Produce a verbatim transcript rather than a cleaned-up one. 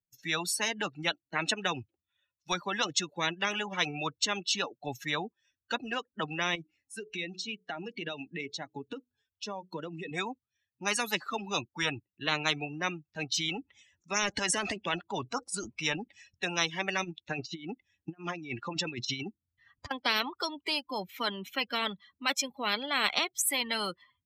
phiếu sẽ được nhận tám trăm đồng. Với khối lượng chứng khoán đang lưu hành một trăm triệu cổ phiếu, cấp nước Đồng Nai dự kiến chi tám mươi tỷ đồng để trả cổ tức cho cổ đông hiện hữu. Ngày giao dịch không hưởng quyền là ngày mùng năm tháng chín và thời gian thanh toán cổ tức dự kiến từ ngày hai mươi lăm tháng chín năm hai nghìn không trăm mười chín. Tháng tám, công ty cổ phần Facon, mã chứng khoán là ép xê en,